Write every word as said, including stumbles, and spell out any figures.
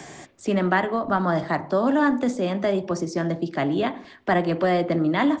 Sin embargo, vamos a dejar todos los antecedentes a disposición de Fiscalía para que pueda determinar las